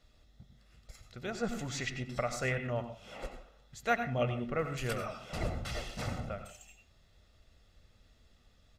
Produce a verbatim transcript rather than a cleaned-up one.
To ty zase fusíš, ty prase jedno. Jste tak malý, opravdu, že jo? Tak.